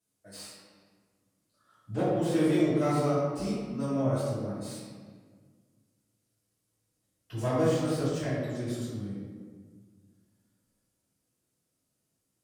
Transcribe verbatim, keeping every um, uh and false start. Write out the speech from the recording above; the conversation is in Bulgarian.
Бог му се яви и му каза: ти на моя страна ли си? Това беше насърчението за Исус Навин.